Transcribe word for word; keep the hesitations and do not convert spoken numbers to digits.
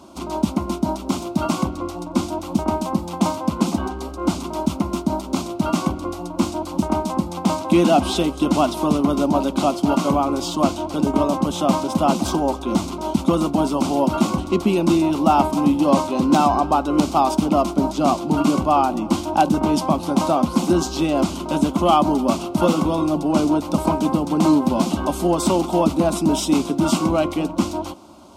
Get up, shake your butts, feel the rhythm of the cuts, walk around and sweat, then the girl and push up and start talking. Cause the boys are hawking. E P M D is live from New York, and now I'm about to rip house, get up and jump, move your body, as the bass pumps and thumps. This jam is a crowd mover, for the girl and the boy with the funky dope maneuver. A four so-called dancing machine, cause this record